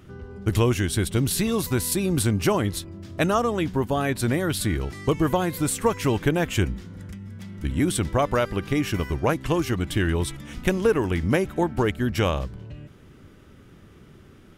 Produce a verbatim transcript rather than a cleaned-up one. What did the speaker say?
The closure system seals the seams and joints and not only provides an air seal, but provides the structural connection. The use and proper application of the right closure materials can literally make or break your job.